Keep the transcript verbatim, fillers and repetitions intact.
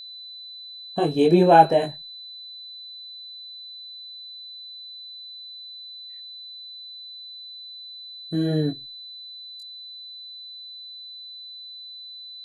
हाँ, ये भी बात है। हम्म।